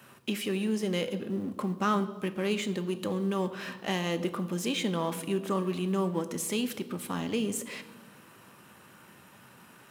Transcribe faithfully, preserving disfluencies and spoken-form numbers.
If you're using a, a compound preparation that we don't know uh, the composition of, you don't really know what the safety profile is.